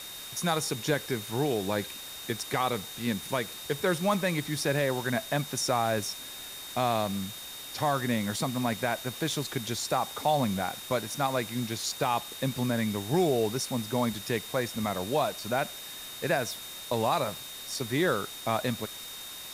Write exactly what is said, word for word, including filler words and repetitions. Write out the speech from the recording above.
it's not a subjective rule. Like, it's got to be in, like, if there's one thing, if you said, hey, we're going to emphasize um, targeting or something like that, the officials could just stop calling that. But it's not like you can just stop implementing the rule. This one's going to take place no matter what. So that, it has a lot of severe uh, implications.